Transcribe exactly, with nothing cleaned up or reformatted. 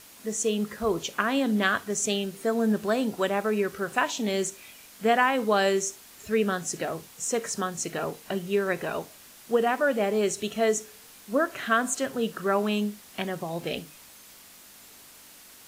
the same coach. I am not the same fill in the blank, whatever your profession is, that I was three months ago, six months ago, a year ago, whatever that is, because we're constantly growing and evolving.